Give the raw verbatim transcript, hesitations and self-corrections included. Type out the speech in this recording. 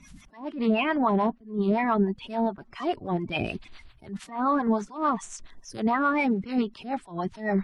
Raggedy Ann went up in the air on the tail of a kite one day, and fell and was lost, so now I am very careful with her.